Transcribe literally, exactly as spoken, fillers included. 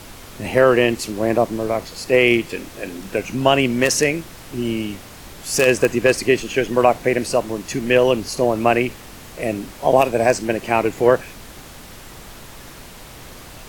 inheritance from Randolph Murdoch's estate, and, and there's money missing. He says that the investigation shows Murdoch paid himself more than two mil in stolen money, and a lot of that hasn't been accounted for.